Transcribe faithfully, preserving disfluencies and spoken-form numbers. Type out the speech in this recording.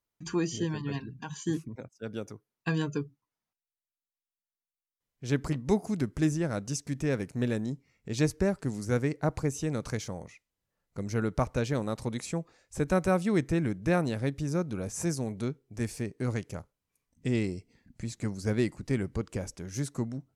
Toi aussi, Emmanuel. Merci. Merci, à bientôt. À bientôt. J'ai pris beaucoup de plaisir à discuter avec Mélanie et j'espère que vous avez apprécié notre échange. Comme je le partageais en introduction, cette interview était le dernier épisode de la saison deux d'Effet Eureka. Et puisque vous avez écouté le podcast jusqu'au bout,